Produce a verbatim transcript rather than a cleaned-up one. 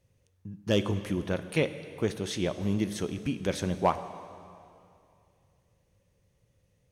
dai computer, che questo sia un indirizzo I P versione quattro